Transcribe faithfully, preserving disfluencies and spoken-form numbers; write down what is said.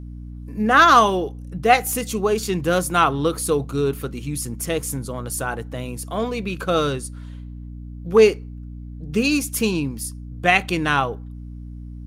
now that situation does not look so good for the Houston Texans on the side of things, only because with these teams backing out